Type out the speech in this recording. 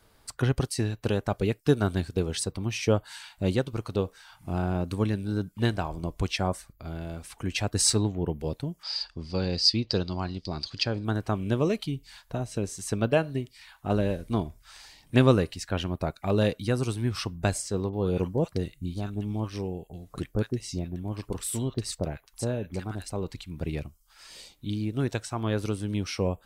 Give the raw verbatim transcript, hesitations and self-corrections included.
Скажи про ці три етапи, як ти на них дивишся? Тому що я, до прикладу, доволі недавно почав включати силову роботу в свій тренувальний план. Хоча він в мене там невеликий, та, семиденний, але, ну, невеликий, скажімо так. Але я зрозумів, що без силової роботи я не можу укріпитись, я не можу просунутись вперед. Це для мене стало таким бар'єром. І, ну, і так само я зрозумів, що